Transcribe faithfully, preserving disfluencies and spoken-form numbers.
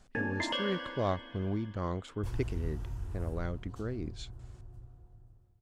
It was three o'clock when we donks were picketed and allowed to graze.